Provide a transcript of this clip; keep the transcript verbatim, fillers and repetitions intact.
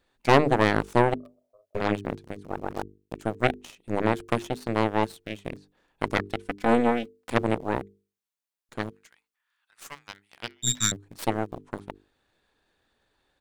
Termed by authority management is which were rich in the most precious and diverse species, adapted for joinery, cabinet work, carpentry, and from them he only drew considerable profit.